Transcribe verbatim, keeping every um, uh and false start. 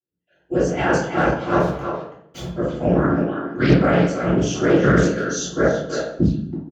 was asked by Pop to perform rewrites on Schrader's script.